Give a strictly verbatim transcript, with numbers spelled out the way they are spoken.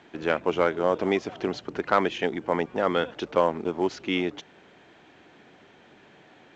pożarego. To miejsce, w którym spotykamy się i upamiętniamy, czy to wózki,